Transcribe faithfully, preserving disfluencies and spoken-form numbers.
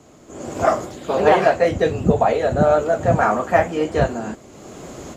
Con thấy là cái chân của Bảy là nó, nó cái màu nó khác với ở trên là